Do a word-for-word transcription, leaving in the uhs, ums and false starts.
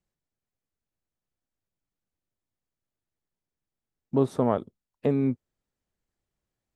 بص يا معلم، انت